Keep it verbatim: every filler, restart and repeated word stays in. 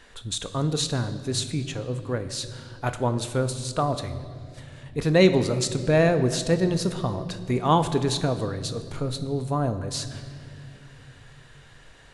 To understand this feature of grace at one's first starting, it enables us to bear with steadiness of heart the after-discoveries of personal vileness